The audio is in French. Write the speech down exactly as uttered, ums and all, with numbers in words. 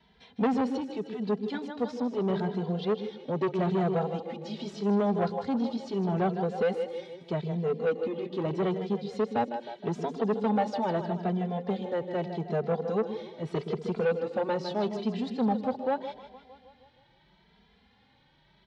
Mais aussi que plus de quinze pour cent des mères interrogées ont déclaré avoir vécu difficilement, voire très difficilement leur grossesse. Karine Goethe-Gelu, qui est la directrice du C F A P, le centre de formation à l'accompagnement périnatal qui est à Bordeaux, celle qui est psychologue de formation, explique justement pourquoi